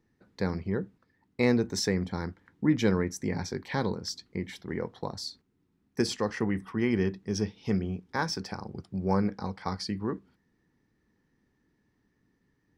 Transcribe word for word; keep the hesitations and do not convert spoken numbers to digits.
down here, and at the same time regenerates the acid catalyst, H three O plus. This structure we've created is a hemiacetal with one alkoxy group